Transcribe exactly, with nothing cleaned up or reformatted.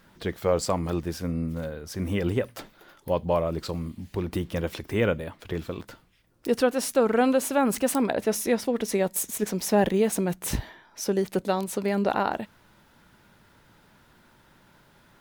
uttryck för samhället i sin, sin helhet. Och att bara liksom politiken reflekterar det för tillfället. Jag tror att det är större än det svenska samhället. Jag, jag har svårt att se att liksom, Sverige som ett så litet land som vi ändå är.